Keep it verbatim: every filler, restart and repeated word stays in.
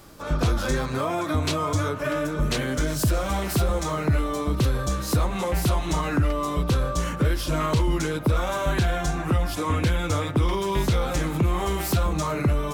Также я много-много пил в небесах самолеты, само-самолеты. Вечно улетаем, врем, что ненадолго, и вновь самолет.